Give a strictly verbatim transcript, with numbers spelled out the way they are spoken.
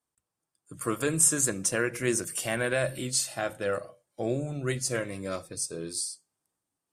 The provinces and territories of Canada each have their own returning officers.